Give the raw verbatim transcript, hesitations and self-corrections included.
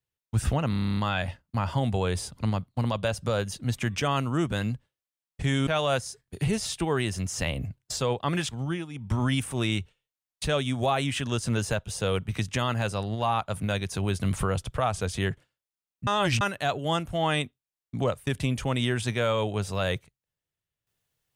with one of my my homeboys, one of my one of my best buds, Mister John Rubin, who tell us his story is insane. So I'm gonna just really briefly tell you why you should listen to this episode, because John has a lot of nuggets of wisdom for us to process here. John, at one point, what, fifteen, twenty years ago, was like,